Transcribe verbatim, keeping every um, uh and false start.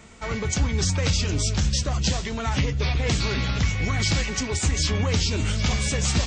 In between the stations, start jogging when I hit the pavement. Ran straight into a situation. Cop said stop.